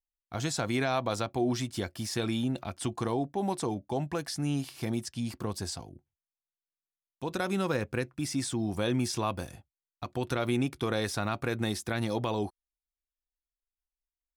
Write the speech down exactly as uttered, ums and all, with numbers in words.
a že sa vyrába za použitia kyselín a cukrov pomocou komplexných chemických procesov. Potravinové predpisy sú veľmi slabé a potraviny, ktoré sa na prednej strane obalov